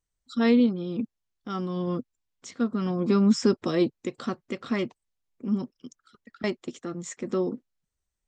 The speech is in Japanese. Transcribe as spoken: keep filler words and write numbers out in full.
帰りに、あの、近くの業務スーパー行って買って帰っ、もう、買って帰ってきたんですけど、